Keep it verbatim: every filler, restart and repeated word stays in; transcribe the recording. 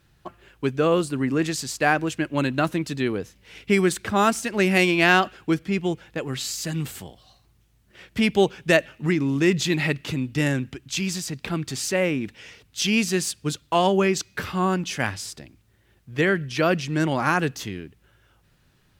with those the religious establishment wanted nothing to do with. He was constantly hanging out with people that were sinful, people that religion had condemned, but Jesus had come to save. Jesus was always contrasting their judgmental attitude